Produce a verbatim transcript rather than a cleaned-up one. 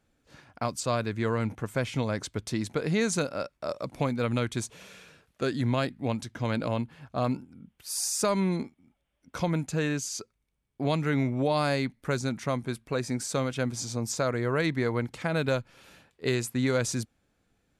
outside of your own professional expertise. But here's a, a, a point that I've noticed that you might want to comment on. Um, some commentators wondering why President Trump is placing so much emphasis on Saudi Arabia when Canada is the U S's